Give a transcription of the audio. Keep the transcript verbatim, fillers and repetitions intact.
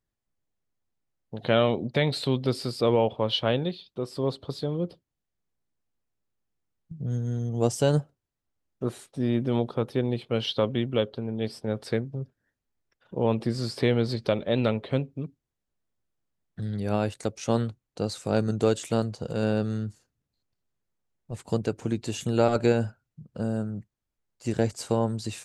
Keine Ahnung. Denkst du, das ist aber auch wahrscheinlich, dass sowas passieren wird? Hm, was denn? Dass die Demokratie nicht mehr stabil bleibt in den nächsten Jahrzehnten und die Systeme sich dann ändern könnten? Hm, Ja, ich glaube schon, dass vor allem in Deutschland ähm, aufgrund der politischen Lage ähm, die Rechtsform sich